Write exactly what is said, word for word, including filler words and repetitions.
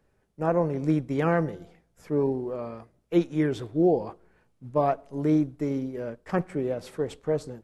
not only lead the Army through uh, eight years of war, but lead the uh, country as first president.